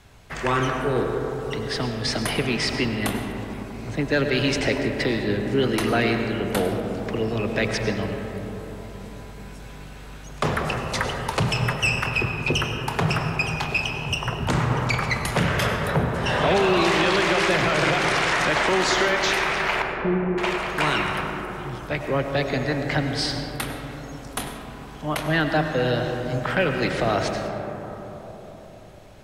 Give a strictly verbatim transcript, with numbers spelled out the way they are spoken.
One all. In song with some heavy spin in it. I think that'll be his tactic too, to really lay into the ball, put a lot of backspin on it. Oh, he nearly got that over. That full stretch. One. Back right back, and then comes wound up uh, incredibly fast.